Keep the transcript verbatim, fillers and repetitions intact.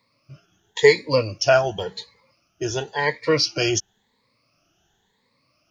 Caitlin Talbot is an actress based